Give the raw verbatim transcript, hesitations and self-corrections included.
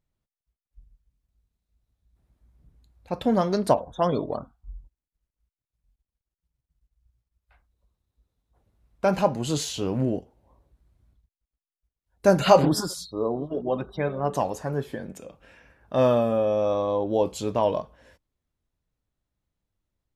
它通常跟早上有关，但它不是食物，但它不是食物。我的天呐，它早餐的选择，呃，我知道了，